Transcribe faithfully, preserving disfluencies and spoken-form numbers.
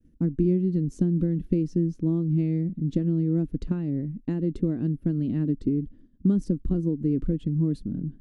Our bearded and sunburned faces, long hair, and generally rough attire, added to our unfriendly attitude, must have puzzled the approaching horsemen.